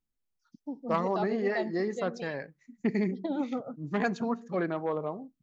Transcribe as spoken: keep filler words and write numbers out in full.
मुझे कहो नहीं, कभी भी ये यही कंफ्यूजन सच है। नहीं। मैं झूठ थोड़ी ना बोल रहा हूँ।